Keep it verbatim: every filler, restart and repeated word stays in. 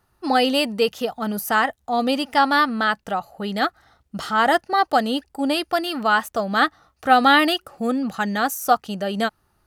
मैले देखेअनुसार अमेरिकामा मात्र होइन, भारतमा पनि कुनै पनि वास्तवमा प्रामाणिक हुन् भन्न सकिँदैन।